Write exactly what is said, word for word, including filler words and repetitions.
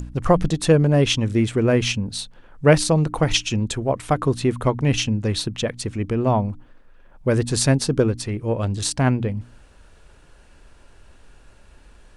The proper determination of these relations rests on the question to what faculty of cognition they subjectively belong, whether to sensibility or understanding.